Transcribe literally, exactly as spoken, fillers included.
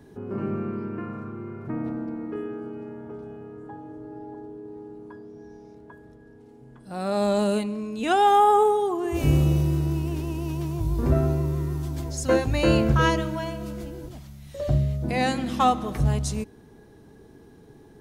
On your wings, let me hide away and hope that you